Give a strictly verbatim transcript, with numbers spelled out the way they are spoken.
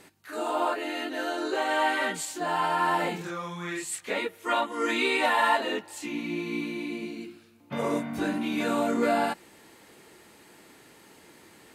Caught in a landslide, no escape from reality. Open your eyes.